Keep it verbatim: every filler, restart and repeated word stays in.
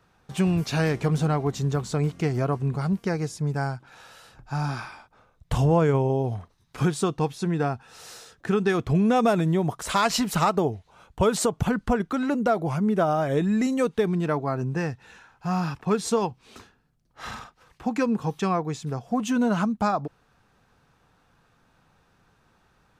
중 잘 겸손하고 진정성 있게 여러분과 함께 하겠습니다. 아, 더워요. 벌써 덥습니다. 그런데요, 동남아는요 막 사십사 도 벌써 펄펄 끓는다고 합니다. 엘니뇨 때문이라고 하는데 아 벌써 폭염 걱정하고 있습니다. 호주는 한파